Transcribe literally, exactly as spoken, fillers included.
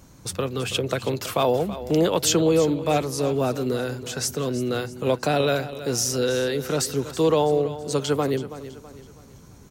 sprawnością taką trwałą, otrzymują bardzo ładne, przestronne lokale z infrastrukturą, z ogrzewaniem